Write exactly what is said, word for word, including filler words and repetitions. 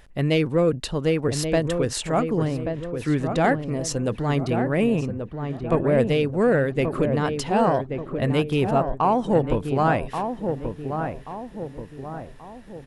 And they rode till they were spent with struggling through the darkness and the blinding rain. But where they were, they could not tell, and they gave up all hope of life.